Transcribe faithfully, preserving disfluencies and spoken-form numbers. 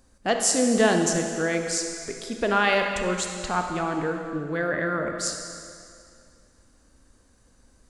That's soon done, said Griggs, but keep an eye up towards the top yonder and wear arrows.